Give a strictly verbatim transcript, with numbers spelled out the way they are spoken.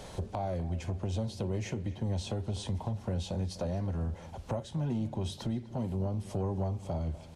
The pi, which represents the ratio between a circle's circumference and its diameter, approximately equals three point one four one five.